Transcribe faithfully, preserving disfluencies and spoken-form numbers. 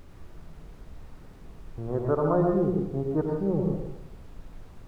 Не тормози, не терпи.